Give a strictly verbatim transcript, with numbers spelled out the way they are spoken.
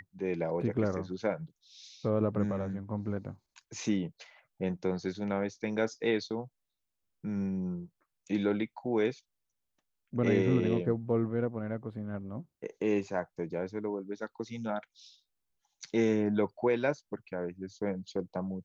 de la Sí, olla que estés claro, usando. toda la Mm, preparación completa. sí, entonces una vez tengas eso mm, y lo licúes, Bueno, y eso lo tengo que eh, volver a poner a cocinar, ¿no? e- exacto, ya eso lo vuelves a cocinar, eh, lo cuelas porque a veces suel- suelta mu-